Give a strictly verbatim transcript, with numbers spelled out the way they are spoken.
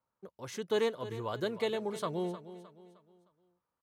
अशे तरेन अभिवादन केलें म्हूण सांगूं?